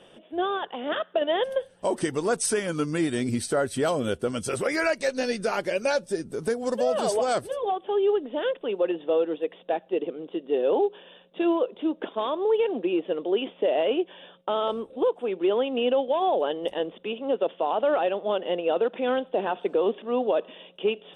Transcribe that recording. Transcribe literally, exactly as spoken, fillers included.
It's not happening. Okay, but let's say in the meeting he starts yelling at them and says, well, you're not getting any DACA, and that's it. They would have no, all just left. No, I'll tell you exactly what his voters expected him to do, to to calmly and reasonably say, um, look, we really need a wall. And, and speaking as a father, I don't want any other parents to have to go through what Kate's